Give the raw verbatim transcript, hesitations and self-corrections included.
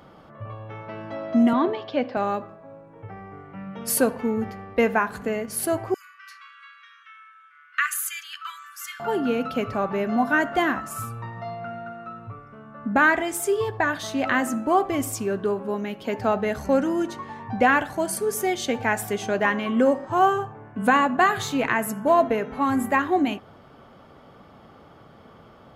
نام کتاب سکوت به وقت سکوت از سری آموزه‌های کتاب مقدس. بررسی بخشی از باب سی و دوم کتاب خروج در خصوص شکسته شدن لوح‌ها و بخشی از باب پانزدهم